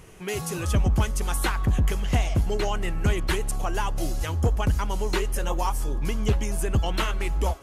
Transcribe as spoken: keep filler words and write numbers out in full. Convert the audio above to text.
Meeting the point in my sack, come here, more warning, no great collabo. Young copan, I'm a rate and a waffle. Minya beans and on my made dog.